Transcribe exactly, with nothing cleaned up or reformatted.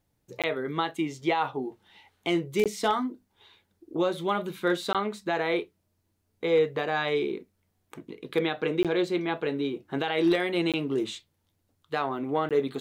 ever, Matis Yahoo. And this song was one of the first songs that I, uh, that I, que me aprendí, how do you say me aprendí? And that I learned in English. That one, one day, because